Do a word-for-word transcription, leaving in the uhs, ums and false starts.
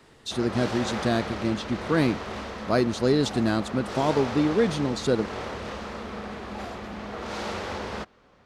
to the country's attack against Ukraine. Biden's latest announcement followed the original set of